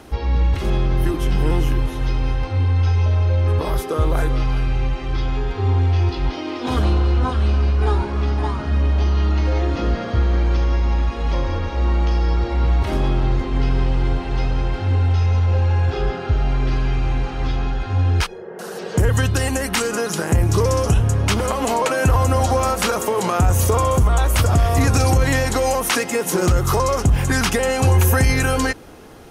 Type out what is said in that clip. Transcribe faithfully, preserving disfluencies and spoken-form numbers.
Future Hendrix. Bossed up like money, money, money, money. Everything that glitters ain't gold. I'm holding on to what's left for my soul. Either way it go, I'm sticking to the core. This game was free to me.